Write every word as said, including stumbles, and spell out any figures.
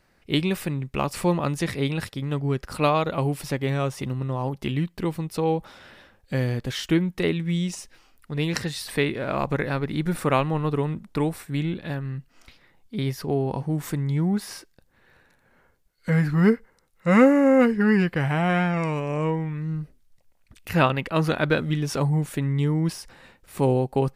Irgendwie finde ich die Plattform an sich eigentlich ging noch gut. Klar, ein Haufen sagen, ja, es sind nur noch alte Leute drauf und so. Äh, das stimmt teilweise. Und eigentlich ist es fe- aber, aber ich bin vor allem auch noch drauf, weil ähm, ich so ein Haufen News äh, keine Ahnung, also eben, weil es ein Haufen News von Gott